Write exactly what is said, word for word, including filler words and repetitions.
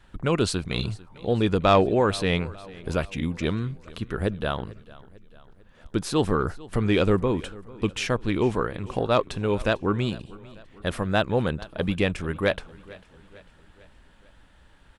notice of me, only the bow oar saying, "Is that you, Jim? Keep your head down." But Silver, from the other boat, looked sharply over and called out to know if that were me, and from that moment I began to regret.